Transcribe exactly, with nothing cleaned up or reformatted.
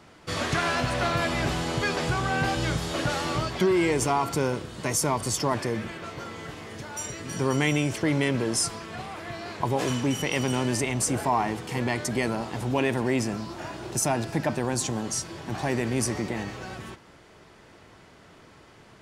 Three years after they self-destructed, the remaining three members of what will be forever known as the M C five came back together and for whatever reason decided to pick up their instruments and play their music again.